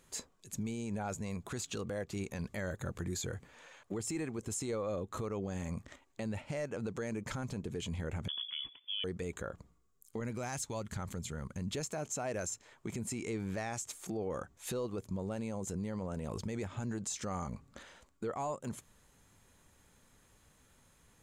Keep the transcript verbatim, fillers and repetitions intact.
It's me, Nazanin, Chris Giliberti, and Eric, our producer. We're seated with the C O O, Koda Wang, and the head of the branded content division here at Huffington, Lori Baker. We're in a glass-walled conference room, and just outside us, we can see a vast floor filled with millennials and near-millennials, maybe a hundred strong. They're all in